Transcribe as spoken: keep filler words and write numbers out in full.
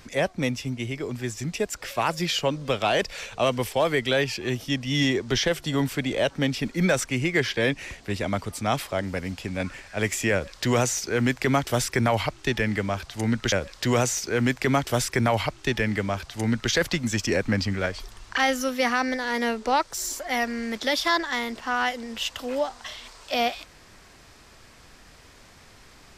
Erdmännchengehege und wir sind jetzt quasi schon bereit. Aber bevor wir gleich äh, hier die Beschäftigung für die Erdmännchen in das Gehege stellen, will ich einmal kurz nachfragen bei den Kindern. Alexia, du hast äh, mitgemacht. Was genau habt ihr denn gemacht? Womit besch- du hast äh, mitgemacht. Was genau habt ihr denn gemacht? Womit beschäftigen sich die Erdmännchen gleich? Also wir haben in eine Box ähm, mit Löchern ein paar in Stroh äh,